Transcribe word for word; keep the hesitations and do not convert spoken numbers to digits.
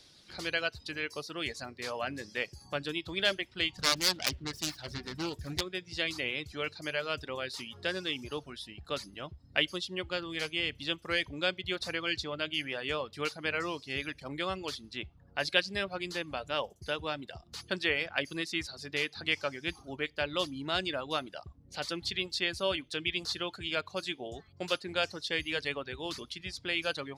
카메라가 탑재될 것으로 예상되어 왔는데 완전히 동일한 백플레이트라는 아이폰 에스이 사 세대도 변경된 디자인 내에 듀얼 카메라가 들어갈 수 있다는 의미로 볼 수 있거든요. 아이폰 십육과 동일하게 비전 프로의 공간 비디오 촬영을 지원하기 위하여 듀얼 카메라로 계획을 변경한 것인지 아직까지는 확인된 바가 없다고 합니다. 현재 아이폰 에스이 사 세대의 타겟 가격은 오백 달러 미만이라고 합니다. 사 점 칠 인치에서 육 점 일 인치로 크기가 커지고 홈버튼과 터치 아이디가 제거되고 노치 디스플레이가 적용된